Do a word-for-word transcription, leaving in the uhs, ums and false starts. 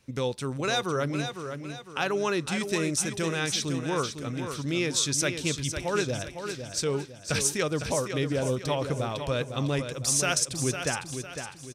built or whatever. I mean, whatever. I mean, I don't want to do things that don't actually work. I mean, for me, it's just I can't be part of that. So that's the other part maybe I don't talk about, but I'm like obsessed with that.